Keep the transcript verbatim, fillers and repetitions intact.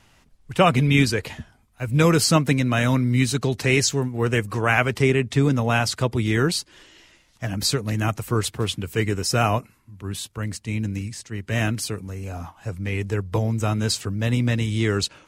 We're talking music. I've noticed something in my own musical taste where, where they've gravitated to in the last couple years, and I'm certainly not the first person to figure this out. Bruce Springsteen and the E Street Band certainly uh, have made their bones on this for many, many years.